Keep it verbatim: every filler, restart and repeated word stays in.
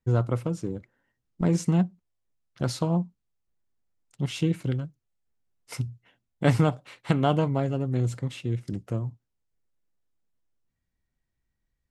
dá pra fazer. Mas, né, é só um chifre, né? É, na- é nada mais, nada menos que um chifre. Então,